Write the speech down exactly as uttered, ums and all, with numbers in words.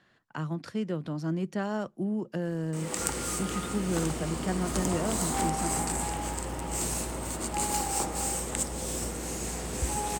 à rentrer dans, dans un état où, euh, où tu trouves euh, enfin, le calme intérieur. Donc, c'est sympa.